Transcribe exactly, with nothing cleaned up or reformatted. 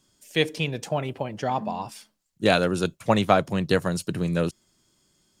fifteen to twenty point drop off. Yeah, there was a twenty-five point difference between those.